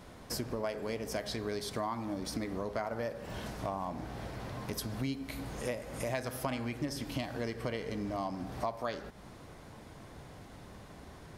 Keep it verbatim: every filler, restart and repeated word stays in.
Super lightweight. It's actually really strong. You know, you used to make rope out of it. Um, it's weak. It, it has a funny weakness. You can't really put it in um, upright